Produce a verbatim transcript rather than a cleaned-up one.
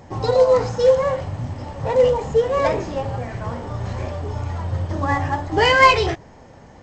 Didn't you see her? Didn't you see her? Let's see if they're going. We're ready.